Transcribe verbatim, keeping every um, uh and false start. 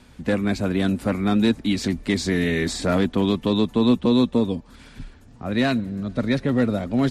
Terna es Adrián Fernández y es el que se sabe todo, todo, todo, todo, todo. Adrián, no te rías que es verdad. ¿Cómo